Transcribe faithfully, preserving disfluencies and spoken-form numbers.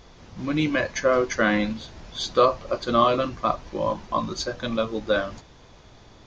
Muni Metro trains stop at an island platform on the second level down.